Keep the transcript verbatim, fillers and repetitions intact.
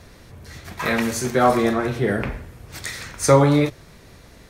And this is Belvian right here. So when you